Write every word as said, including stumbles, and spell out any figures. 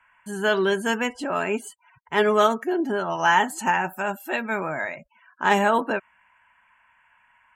This is Elizabeth Joyce, and welcome to the last half of February. I hope